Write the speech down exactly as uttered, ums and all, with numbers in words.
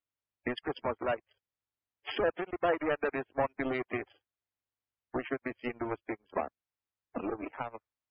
these Christmas lights. Certainly by the end of this month, the latest, we should be seeing those things, man. And we have